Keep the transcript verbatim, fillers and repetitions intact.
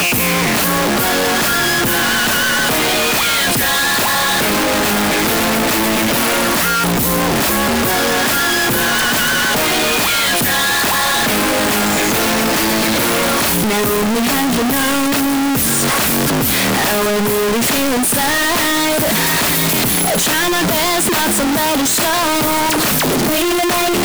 Now we never know how I really feel inside. I try my best not to let it show. When you make